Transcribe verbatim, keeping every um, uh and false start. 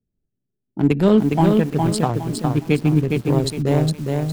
And the girl and the pointed, pointed to the south, indicating that it was there, there.